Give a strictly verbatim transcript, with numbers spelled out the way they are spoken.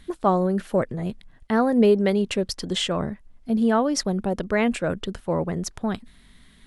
The following fortnight, Alan made many trips to the shore, and he always went by the branch road to the Four Winds Point.